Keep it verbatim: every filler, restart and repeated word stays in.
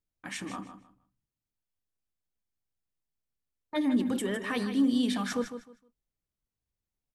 是吗？但是你不觉得它一定意义上说